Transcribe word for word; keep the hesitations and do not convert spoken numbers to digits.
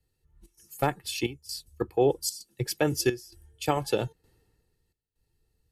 Fact sheets, reports, expenses, charter.